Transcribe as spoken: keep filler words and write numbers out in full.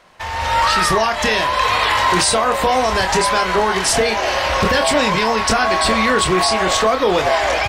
She's locked in. We saw her fall on that dismounted Oregon State, but that's really the only time in two years we've seen her struggle with it.